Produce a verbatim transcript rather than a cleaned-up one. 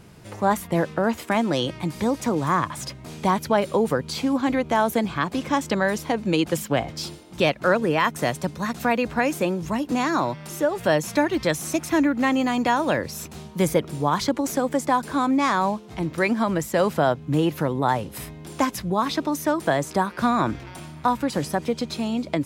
Plus, they're earth-friendly and built to last. That's why over two hundred thousand happy customers have made the switch. Get early access to Black Friday pricing right now. Sofas start at just six hundred ninety-nine dollars. Visit washable sofas dot com now and bring home a sofa made for life. That's washable sofas dot com. Offers are subject to change and